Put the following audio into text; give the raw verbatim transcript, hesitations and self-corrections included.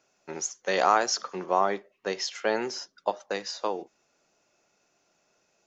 Their eyes conveyed the strength of their soul.